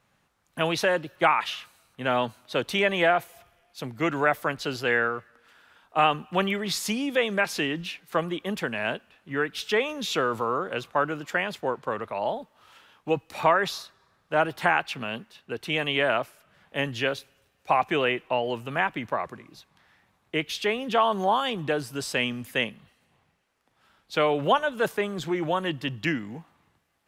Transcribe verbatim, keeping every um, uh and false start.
And we said, gosh, you know, so T N E F, some good references there. Um, when you receive a message from the internet, your Exchange server, as part of the transport protocol, will parse that attachment, the T N E F, and just populate all of the MAPI properties. Exchange Online does the same thing. So one of the things we wanted to do